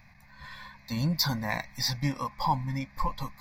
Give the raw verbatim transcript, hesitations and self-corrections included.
The Internet is built upon many protocols.